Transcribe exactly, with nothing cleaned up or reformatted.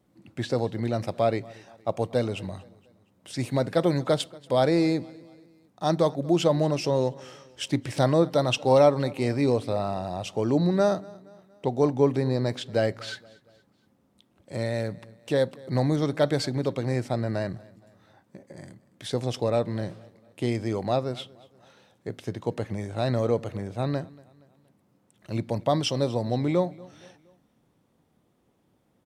Πιστεύω ότι η Μίλαν θα πάρει αποτέλεσμα. Στοιχηματικά το Newcastle πάρει, αν το ακουμπούσα μόνο στο, στη πιθανότητα να σκοράρουν και οι δύο θα ασχολούμουν. Το goal goal είναι ένα εξήντα έξι. Ε, και νομίζω ότι κάποια στιγμή το παιχνίδι θα είναι ένα ένα. Ε, πιστεύω θα σκοράρουν και οι δύο ομάδες. Επιθετικό παιχνίδι θα είναι, ωραίο παιχνίδι θα είναι. Λοιπόν, πάμε στον έβδομο όμιλο.